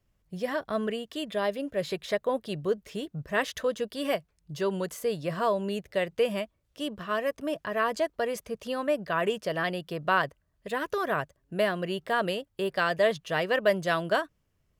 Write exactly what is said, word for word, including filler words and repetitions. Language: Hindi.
यह अमरीकी ड्राइविंग प्रशिक्षकों की बुद्धि भ्रष्ट हो चुकी है जो मुझसे यह उम्मीद करते हैं कि भारत में अराजक परिस्थितियों में गाड़ी चलाने के बाद रातों रात मैं अमरीका में एक आदर्श ड्राइवर बन जाऊंगा।